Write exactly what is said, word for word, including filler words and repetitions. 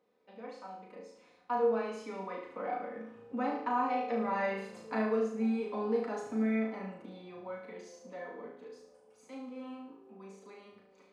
yourself, because otherwise you'll wait forever. When I arrived, I was the only customer and the workers there were just singing, whistling,